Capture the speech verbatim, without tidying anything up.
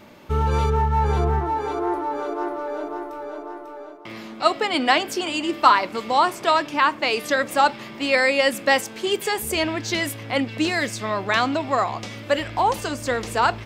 Opened in nineteen eighty-five, the Lost Dog Cafe serves up the area's best pizza, sandwiches, and beers from around the world. But it also serves up